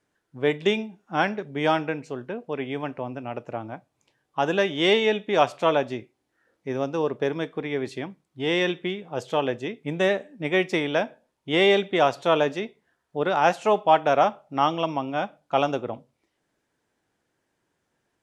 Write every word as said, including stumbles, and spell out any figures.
Wedding and பியாண்டுன்னு சொல்லிட்டு ஒரு event வந்து நடத்துகிறாங்க. அதில் ஏஎல்பி அஸ்ட்ராலஜி இது வந்து ஒரு பெருமைக்குரிய விஷயம். ஏஎல்பி அஸ்ட்ராலஜி இந்த நிகழ்ச்சியில் ஏஎல்பி அஸ்ட்ராலஜி ஒரு ஆஸ்ட்ரோ பார்ட்னராக நாங்களும் அங்கே கலந்துக்கிறோம்.